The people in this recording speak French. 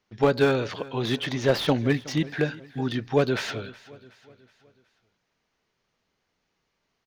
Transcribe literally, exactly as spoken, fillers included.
Du bois d'œuvre aux utilisations multiples ou du bois de feu.